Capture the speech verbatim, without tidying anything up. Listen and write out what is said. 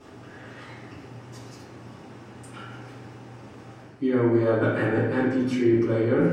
Here we have an M P three player.